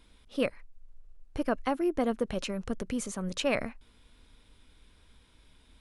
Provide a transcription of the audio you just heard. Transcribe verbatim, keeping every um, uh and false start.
Here. Pick up every bit of the picture and put the pieces on the chair.